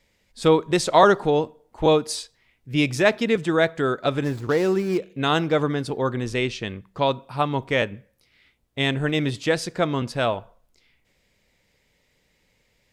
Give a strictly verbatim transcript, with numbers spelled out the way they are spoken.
So this article quotes the executive director of an Israeli non-governmental organization called HaMoked, and her name is Jessica Montel.